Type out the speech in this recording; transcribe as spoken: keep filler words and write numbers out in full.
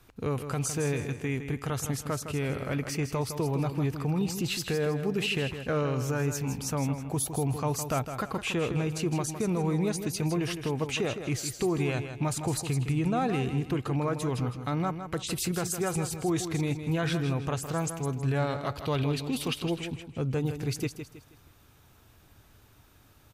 в конце этой прекрасной сказки Алексея Толстого находит коммунистическое будущее э, за этим самым куском холста. Как вообще найти в Москве новое место, тем более, что вообще история московских биеннале, не только молодежных, она почти всегда связана с поисками неожиданного пространства для актуального искусства, что, в общем, до некоторой степени